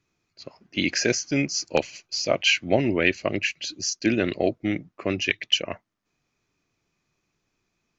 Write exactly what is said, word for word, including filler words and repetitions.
So, the existence of such one-way functions is still an open conjecture.